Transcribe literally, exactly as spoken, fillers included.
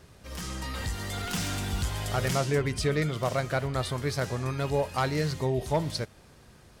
Además, Leo Biccioli nos va a arrancar una sonrisa con un nuevo Aliens Go Home.